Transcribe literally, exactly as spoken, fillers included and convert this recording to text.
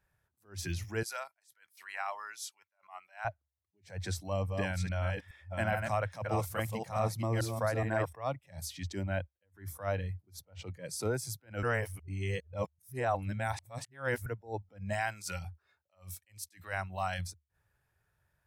versus R Z A. I spent three hours with them on that, which I just love. And, uh, and I've caught a couple of Frankie Cosmos Friday night broadcasts. She's doing that every Friday with special guests. So this has been a very inevitable bonanza of Instagram lives.